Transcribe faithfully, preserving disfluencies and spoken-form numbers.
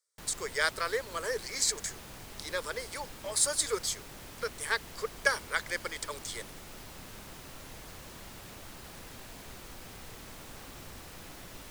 उसको यात्राले मलाई रिस उठ्यो किनभने यो असजिलो थियो र त्यहाँ खुट्टा राख्ने पनि ठाउँ थिएन।